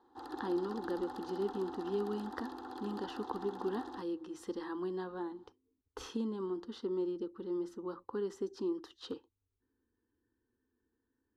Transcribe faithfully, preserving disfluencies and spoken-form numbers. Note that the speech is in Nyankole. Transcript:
Aine obugabe kugira ebintu bye wenka ningashi okubigura ayegisire hamwe n'abandi. Tihaine muntu ashemereire kuremesibwa kukoresa ekintu kye.